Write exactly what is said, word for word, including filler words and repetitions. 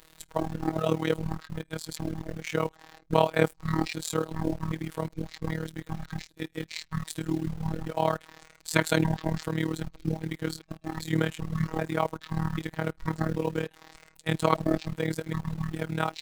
It's probably not another way of emotion it necessarily going to show. While F certainly maybe from emotional years because it, it speaks to who we really are. Sex side emotions for me was important because, as you mentioned, we had the opportunity to kind of prove a little bit and talk about some things that maybe we have not